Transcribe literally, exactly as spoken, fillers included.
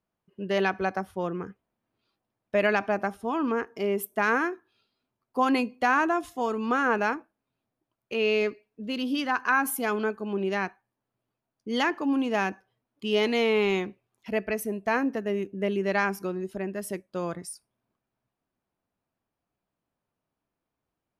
de la plataforma, pero la plataforma está conectada, formada, eh, dirigida hacia una comunidad. La comunidad tiene representantes de, de liderazgo de diferentes sectores.